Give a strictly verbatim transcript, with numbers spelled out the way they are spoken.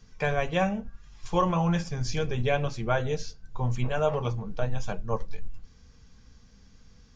Cagayán forma una extensión de llanos y valles, confinada por las montañas al norte.